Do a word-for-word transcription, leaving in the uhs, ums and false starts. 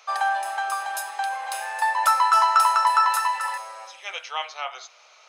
You hear the drums have this